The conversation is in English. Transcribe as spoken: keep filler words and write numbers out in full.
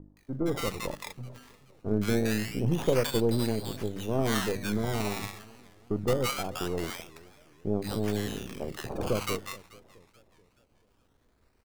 to do a quarterback. And then you know, he set up the way he wants to just run, but now it does operate. You know what I'm saying? Like separate.